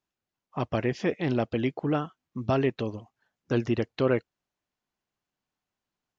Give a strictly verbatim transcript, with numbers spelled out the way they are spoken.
Aparece en la película "Vale todo", del director Ec.